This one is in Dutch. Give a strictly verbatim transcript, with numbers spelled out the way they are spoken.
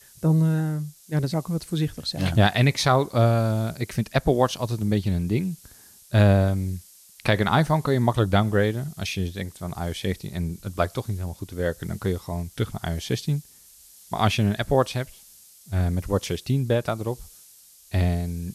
dan, uh, ja, dan zou ik wat voorzichtig zijn. Ja, ja en ik zou, uh, ik vind Apple Watch altijd een beetje een ding. Um, kijk, een iPhone kun je makkelijk downgraden. Als je denkt van iOS zeventien en het blijkt toch niet helemaal goed te werken, dan kun je gewoon terug naar iOS zestien. Maar als je een Apple Watch hebt, uh, met WatchOS tien beta erop, en